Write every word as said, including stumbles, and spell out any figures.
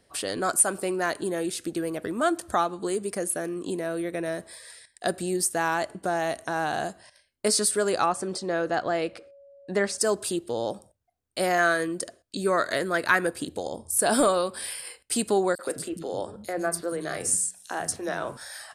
option, not something that, you know, you should be doing every month probably, because then, you know, you're going to abuse that. But uh, it's just really awesome to know that, like, they're still people, and you're, and like, I'm a people. So people work with people, and that's really nice uh, to know.